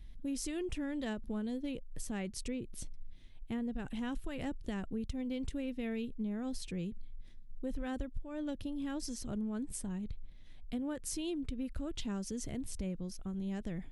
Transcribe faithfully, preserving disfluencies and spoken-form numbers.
We soon turned up one of the side streets, and about halfway up that we turned into a very narrow street, with rather poor-looking houses on one side, and what seemed to be coach houses and stables on the other.